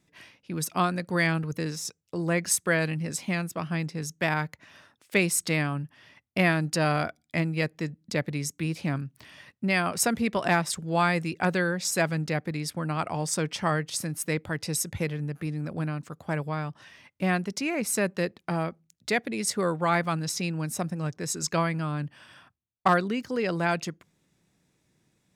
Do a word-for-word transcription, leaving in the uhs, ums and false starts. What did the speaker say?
He was on the ground with his legs spread and his hands behind his back, face down, and uh, and yet the deputies beat him. Now, some people asked why the other seven deputies were not also charged since they participated in the beating that went on for quite a while. And the D A said that uh, deputies who arrive on the scene when something like this is going on are legally allowed to